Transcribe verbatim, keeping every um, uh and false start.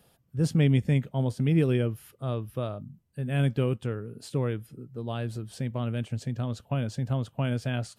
this made me think almost immediately of of um, an anecdote or story of the lives of Saint Bonaventure and Saint Thomas Aquinas. Saint Thomas Aquinas asked